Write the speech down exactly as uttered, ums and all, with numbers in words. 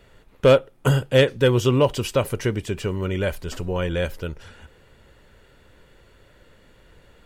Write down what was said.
But it, there was a lot of stuff attributed to him when he left as to why he left, and